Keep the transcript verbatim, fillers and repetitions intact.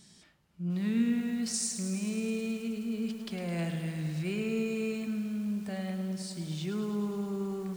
Nu smeker vindens ljum